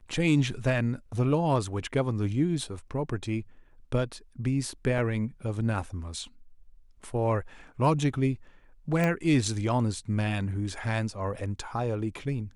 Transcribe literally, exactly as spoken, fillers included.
Change, then, the laws which govern the use of property, but be sparing of anathemas. For, logically, where is the honest man whose hands are entirely clean?